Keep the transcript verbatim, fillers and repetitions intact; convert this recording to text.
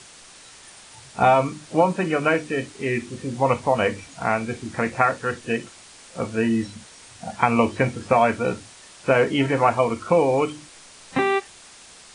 Um, one thing you'll notice is this is monophonic, and this is kind of characteristic of these analog synthesizers. So even if I hold a chord,